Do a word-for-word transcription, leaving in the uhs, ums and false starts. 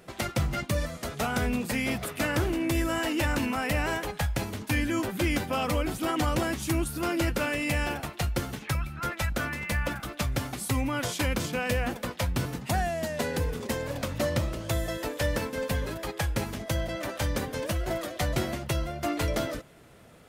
Бандитка, милая моя, ты любви пароль взломала, чувства не тая. Сумасшедшая.